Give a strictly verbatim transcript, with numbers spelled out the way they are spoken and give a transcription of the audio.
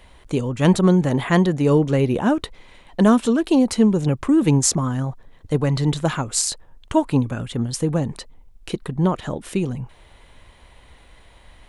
The old gentleman then handed the old lady out, and after looking at him with an approving smile, they went into the house, talking about him as they went. Kit could not help feeling.